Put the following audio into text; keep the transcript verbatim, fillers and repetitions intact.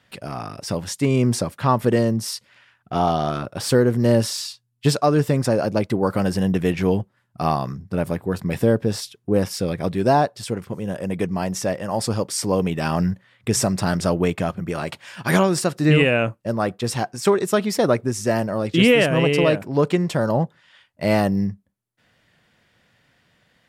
uh, self-esteem, self-confidence, uh, assertiveness, just other things I, I'd like to work on as an individual um, that I've like worked with my therapist with. So like I'll do that to sort of put me in a, in a good mindset and also help slow me down, because sometimes I'll wake up and be like, I got all this stuff to do. Yeah. And like just ha- so it's like you said, like this Zen or like just yeah, this moment yeah, to like yeah. look internal and